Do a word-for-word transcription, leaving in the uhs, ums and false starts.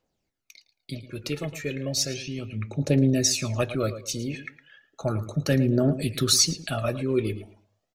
Il peut éventuellement s'agir d'une contamination radioactive quand le contaminant est aussi un radioélément.